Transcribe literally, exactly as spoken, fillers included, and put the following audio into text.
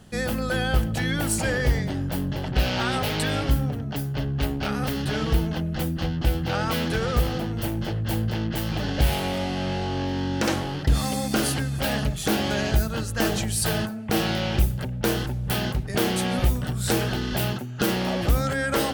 left to say I'm doomed, I'm doomed, I'm doomed. All this revenge letters that you send.